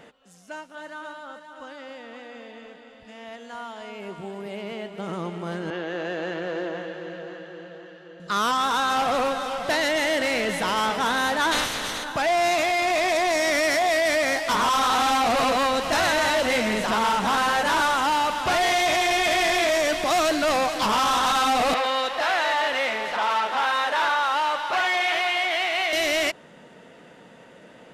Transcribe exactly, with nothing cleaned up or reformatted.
ज़हरा पर फैलाए हुए दामन आओ तेरे ज़हरा पे आओ तेरे ज़हरा पे बोलो आओ तेरे ज़हरा पे